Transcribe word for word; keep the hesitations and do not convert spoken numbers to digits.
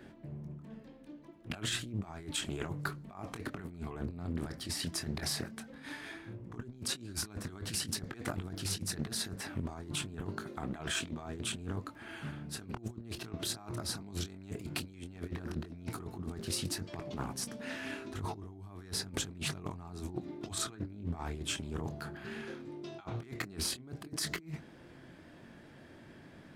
Další báječný rok, pátek prvního ledna dva tisíce deset. Po denících z let dva tisíce pět a dva tisíce deset, báječný rok a další báječný rok, jsem původně chtěl psát a samozřejmě i knižně vydat deník roku dva tisíce patnáct. Trochu rouhavě jsem přemýšlel o názvu Poslední báječný rok. A pěkně symetricky